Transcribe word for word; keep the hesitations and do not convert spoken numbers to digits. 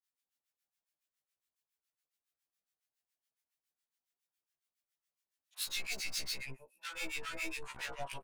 Sì, sì, sì, sì, sì, non è non è come